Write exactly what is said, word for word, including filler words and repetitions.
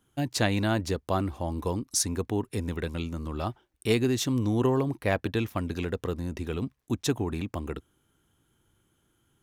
China, Japan, Hong Kong, Singapore എന്നിവിടങ്ങളിൽ നിന്നുള്ള ഏകദേശം നൂറോളം ക്യാപിറ്റൽ ഫണ്ടുകളുടെ പ്രതിനിധികളും ഉച്ചകോടിയിൽ പങ്കെടുക്കും.